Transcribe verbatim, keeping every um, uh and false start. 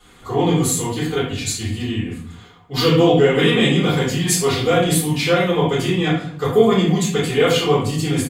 кроны высоких тропических деревьев. Уже долгое время они находились в ожидании случайного падения какого-нибудь потерявшего бдительность